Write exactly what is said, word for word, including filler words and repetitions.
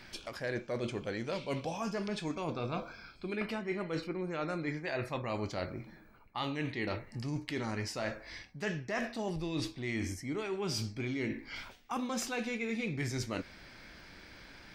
खैर इतना तो छोटा नहीं था, पर बहुत जब मैं छोटा होता था तो मैंने क्या देखा बचपन में याद है, हम देखते थे अल्फा ब्रावो चार्ली, आंगन टेढ़ा, धूप किनारे, साए, the depth of those place, you know, it was brilliant. अब मसला क्या है कि देखिए एक बिजनेसमैन